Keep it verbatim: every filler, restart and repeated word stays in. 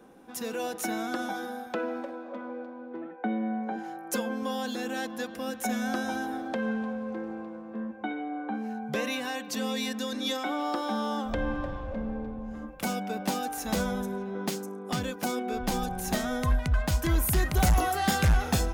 تراتم دنبال رد پاتم بری هر جای دنیا پا به پاتم آره پا به پاتم دوست دارم